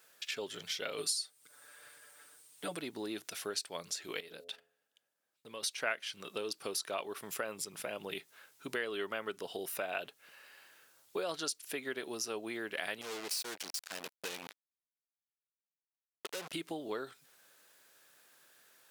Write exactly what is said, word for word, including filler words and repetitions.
children's shows. Nobody believed the first ones who ate it. The most traction that those posts got were from friends and family who barely remembered the whole fad. We all just figured it was a weird annual resurgence kind of thing. But then people were